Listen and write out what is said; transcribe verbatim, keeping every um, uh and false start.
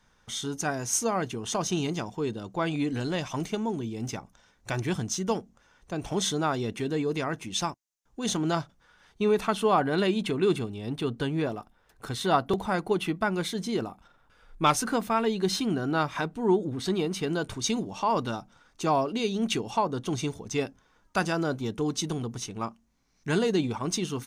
是在四二九绍兴演讲会的关于人类航天梦的演讲，感觉很激动，但同时呢也觉得有点沮丧。为什么呢？因为他说啊，人类一九六九年就登月了，可是啊都快过去半个世纪了，马斯克发了一个性能呢还不如五十年前的土星五号的叫猎鹰九号的重型火箭，大家呢也都激动的不行了。人类的宇航技术